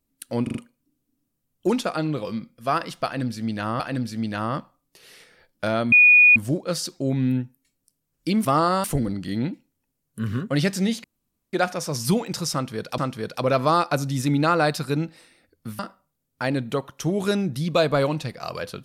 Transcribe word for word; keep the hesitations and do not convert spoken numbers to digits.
Und unter anderem war ich bei einem Seminar, einem Seminar, ähm, wo es um Impfungen ging. Mhm. Und ich hätte nicht gedacht, dass das so interessant wird, wird. Aber da war, also die Seminarleiterin war eine Doktorin, die bei BioNTech arbeitet.